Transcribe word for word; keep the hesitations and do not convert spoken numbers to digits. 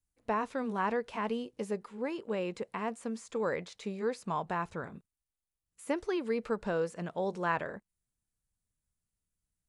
Bathroom ladder caddy is a great way to add some storage to your small bathroom. Simply repurpose an old ladder.